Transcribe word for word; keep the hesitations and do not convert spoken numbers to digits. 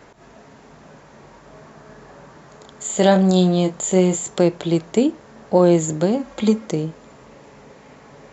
сравнение цсп плиты осб плиты